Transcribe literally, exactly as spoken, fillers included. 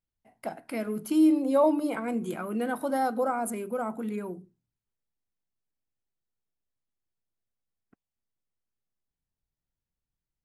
ك- كروتين يومي عندي، او ان انا اخدها جرعة زي جرعة كل يوم.